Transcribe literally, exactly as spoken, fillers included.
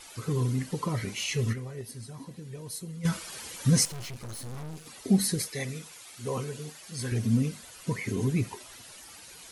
Головний покаже, що вживаються заходи для усунення нестачі персоналу у системі догляду за людьми похилого віку.